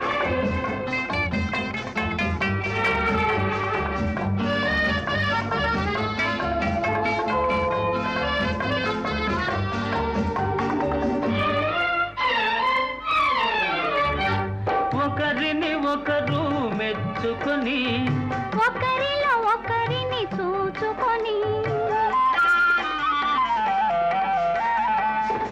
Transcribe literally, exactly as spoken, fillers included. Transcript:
ఒకరిని ఒకరు మెచ్చుకొని ఒకరిలో ఒకరిని చూచుకొని